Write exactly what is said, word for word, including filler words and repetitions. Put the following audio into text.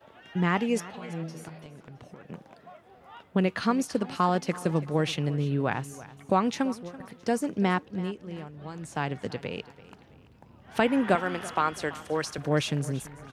Maddie is pointing to something important. When it comes to the politics of abortion in the U S, Guangcheng's work doesn't map neatly on one side of the debate. Fighting government-sponsored forced abortions in